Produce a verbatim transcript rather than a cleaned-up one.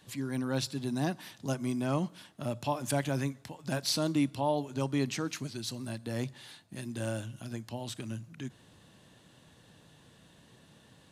If you're interested in that, let me know. Uh, Paul, in fact, I think that Sunday, Paul, they'll be in church with us on that day, and uh, I think Paul's going to do